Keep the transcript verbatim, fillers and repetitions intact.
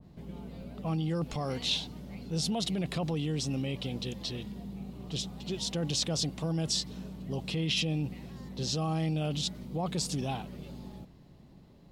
on your part, this must have been a couple of years in the making to, to just to start discussing permits, location, design. Uh, just walk us through that.